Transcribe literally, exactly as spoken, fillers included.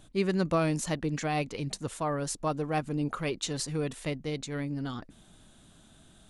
Even the bones had been dragged into the forest by the ravening creatures who had fed there during the night.